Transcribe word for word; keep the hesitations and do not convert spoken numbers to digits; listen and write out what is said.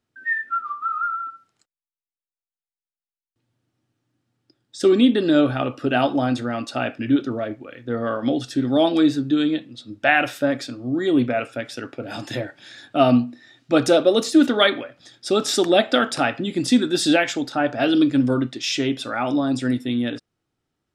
So we need to know how to put outlines around type and to do it the right way. There are a multitude of wrong ways of doing it and some bad effects and really bad effects that are put out there. Um, but, uh, but let's do it the right way. So let's select our type. And you can see that this is actual type. It hasn't been converted to shapes or outlines or anything yet.